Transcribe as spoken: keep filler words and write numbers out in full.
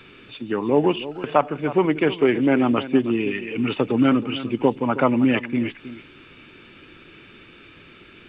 γεωλόγος. Θα απευθυνθούμε και στο ΕΓΜΕ να μας στείλει εμπεριστατωμένο περιστατικό που να κάνω μια εκτίμηση